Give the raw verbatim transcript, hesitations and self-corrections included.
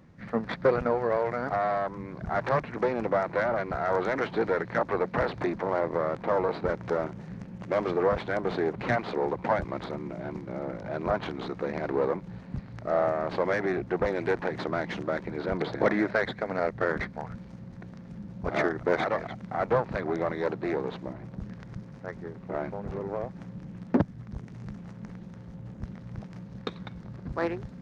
from spilling over all the time? Um, I talked to Dubinon about that, and I was interested that a couple of the press people have uh, told us that uh, members of the Russian embassy have canceled appointments and, and, uh, and luncheons that they had with them. Uh, so maybe Dubinon did take some action back in his embassy. What do you think's coming out of Paris tomorrow? What's uh, your best I don't, guess? I don't think we're going to get a deal this morning. Thank you. Right. Phone a little while. Waiting.